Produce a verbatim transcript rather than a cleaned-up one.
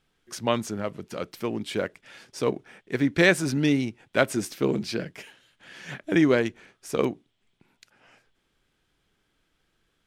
six months and have a, a tefillin check. So if he passes me, that's his tefillin check. Anyway, so